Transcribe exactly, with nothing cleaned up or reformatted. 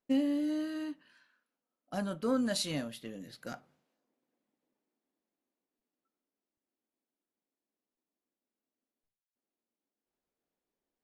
ええ、あの、どんな支援をしてるんですか？